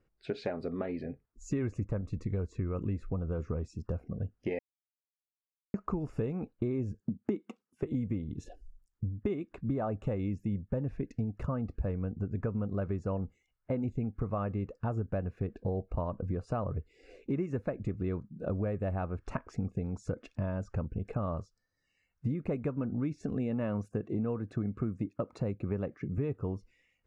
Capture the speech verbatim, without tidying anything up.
It just sounds amazing. Seriously tempted to go to at least one of those races, definitely. Yeah. The cool thing is B I C for E Vs. B I C, B I K, is the benefit in kind payment that the government levies on anything provided as a benefit or part of your salary. It is effectively a, a way they have of taxing things such as company cars. The U K government recently announced that in order to improve the uptake of electric vehicles,